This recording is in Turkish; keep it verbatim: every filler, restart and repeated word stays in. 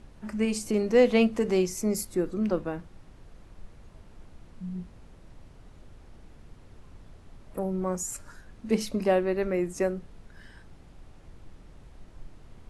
değiştiğinde renk de değişsin istiyordum da ben. Olmaz. beş milyar veremeyiz canım.